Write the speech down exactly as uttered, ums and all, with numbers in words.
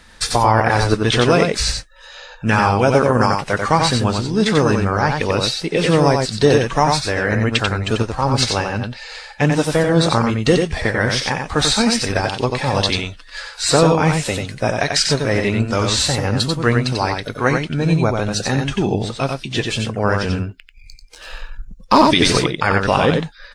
as far as the Bitter Lakes. Now, whether or not their crossing was literally miraculous, the Israelites did cross there in returning to the Promised Land, and the Pharaoh's army did perish at precisely that locality. So I think that excavating those sands would bring to light a great many weapons and tools of Egyptian origin. Obviously, I replied.